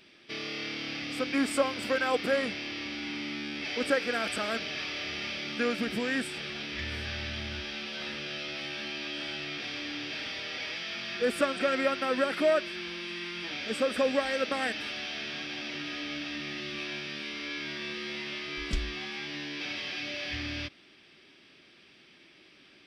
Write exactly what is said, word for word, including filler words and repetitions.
Some new songs for an L P. We're taking our time. Do as we please. This song's going to be on that record. This song's called Right in the Mind.